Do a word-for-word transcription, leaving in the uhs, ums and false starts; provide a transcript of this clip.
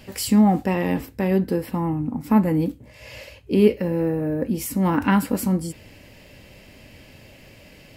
Action en période de fin, en fin d'année. Et euh, ils sont à un virgule soixante-dix.